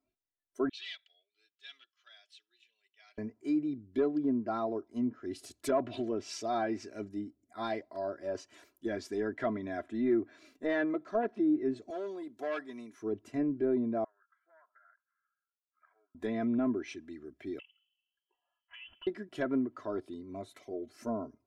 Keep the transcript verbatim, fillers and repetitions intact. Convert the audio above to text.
For example, the Democrats originally got an eighty billion dollars increase to double the size of the I R S. Yes, they are coming after you. And McCarthy is only bargaining for a ten billion dollars clawback. The whole damn number should be repealed. Speaker Kevin McCarthy must hold firm.